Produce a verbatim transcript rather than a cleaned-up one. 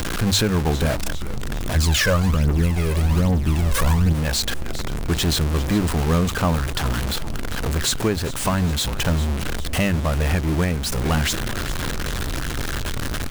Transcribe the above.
considerable depth, as is shown by the radiating well-beating foam and mist, which is of a beautiful rose color at times, of exquisite fineness of tone, and by the heavy waves that lash them.